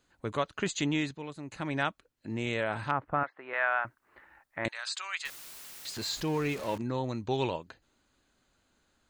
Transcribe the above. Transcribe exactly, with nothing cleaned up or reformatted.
We've got Christian News Bulletin coming up near uh, half past the hour, and our story today is the story of Norman Borlaug.